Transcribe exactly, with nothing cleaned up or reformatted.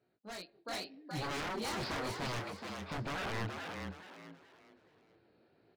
Right, right, right. Yeah, yeah.